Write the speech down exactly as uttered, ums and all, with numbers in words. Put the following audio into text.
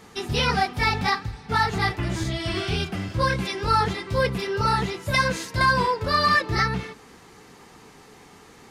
Сделать это, пожар тушить. Путин может, Путин может все что угодно.